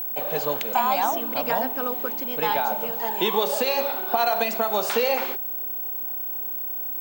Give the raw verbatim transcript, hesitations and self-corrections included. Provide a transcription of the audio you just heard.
Resolver. É real? Sim, obrigada tá pela oportunidade, obrigado. Viu, Daniel? E você, parabéns pra você.